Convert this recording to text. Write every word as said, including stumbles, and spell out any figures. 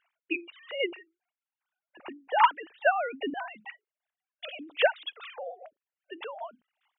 You said that the darkest hour of the night came just before the dawn.